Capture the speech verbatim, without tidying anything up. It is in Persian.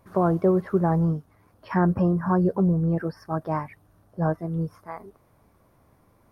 فایده و طولانی، کمپین‌های عمومی رسواگر لازم نیستند.